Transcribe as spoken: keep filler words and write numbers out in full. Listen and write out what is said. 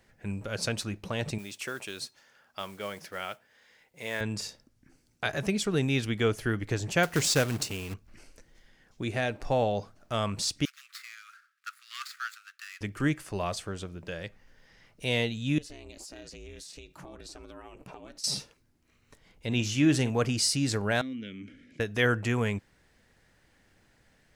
and essentially planting these churches um, going throughout. And I think it's really neat as we go through, because in chapter seventeen, we had Paul um, speaking to the philosophers of the day, the Greek philosophers of the day, and using, it says he, used, he quoted some of their own poets, and he's using what he sees around them that they're doing